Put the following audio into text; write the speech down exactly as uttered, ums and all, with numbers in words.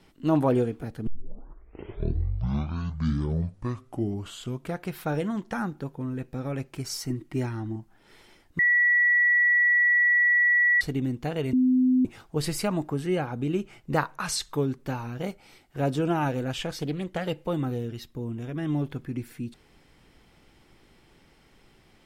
Non voglio ripetermi. È un percorso che ha a che fare non tanto con le parole che sentiamo, ma sedimentare le o se siamo così abili da ascoltare, ragionare, lasciar sedimentare e poi magari rispondere, ma è molto più difficile.